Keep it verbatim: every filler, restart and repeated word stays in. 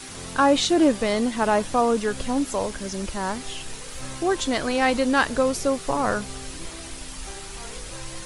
I should have been, had I followed your counsel, Cousin Cash. Fortunately, I did not go so far.